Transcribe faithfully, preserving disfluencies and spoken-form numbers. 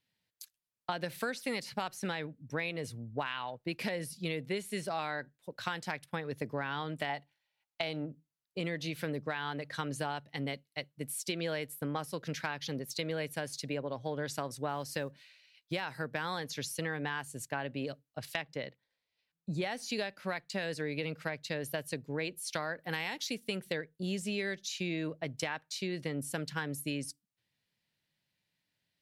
Uh, the first thing that pops in my brain is wow, because, you know, this is our contact point with the ground, that and energy from the ground that comes up and that that stimulates the muscle contraction, that stimulates us to be able to hold ourselves well. So yeah, her balance, her center of mass has got to be affected. Yes, you got correct toes or you're getting correct toes. That's a great start. And I actually think they're easier to adapt to than sometimes these